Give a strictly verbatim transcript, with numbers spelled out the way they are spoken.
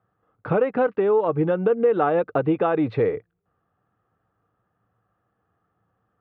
ખરેખર તેઓ અભિનંદનને લાયક અધિકારી છે.